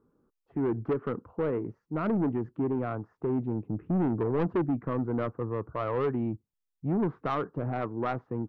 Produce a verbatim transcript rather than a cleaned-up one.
to a different place, not even just getting on stage and competing, but once it becomes enough of a priority, you will start to have less